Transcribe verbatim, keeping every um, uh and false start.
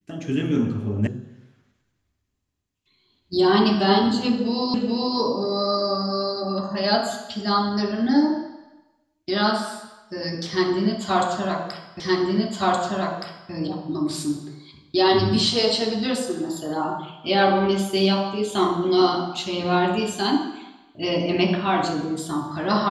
Ben çözemiyorum kafada. Ne? Yani bence bu bu eee, hayat planlarını biraz eee, kendini tartarak kendini tartarak eee, yapmalısın. Hı Yani bir hı. şey açabilirsin mesela. Eğer bu mesleği yaptıysan, buna şey verdiysen, eee, emek harcadıysan, para